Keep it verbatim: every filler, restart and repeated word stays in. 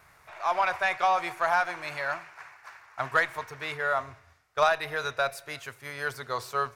I want to thank all of you for having me here. I'm grateful to be here. I'm glad to hear that that speech a few years ago served